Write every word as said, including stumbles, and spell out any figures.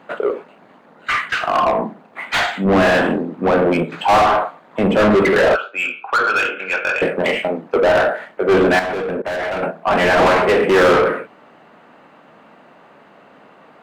Um, when when we talk in terms of triage, the quicker that you can get that information, the better. If there's an active infection on your network, if you're